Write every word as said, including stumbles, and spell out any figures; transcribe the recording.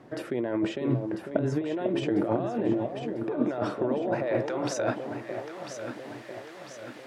Faoin am sin agus bhí an aimsir go hálainn beag nach róthaíocht domsa.